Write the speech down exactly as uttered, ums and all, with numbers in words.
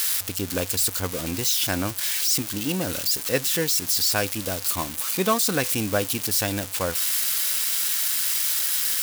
if you'd like us to cover on this channel, simply email us at editors at society dot com. We'd also like to invite you to sign up for our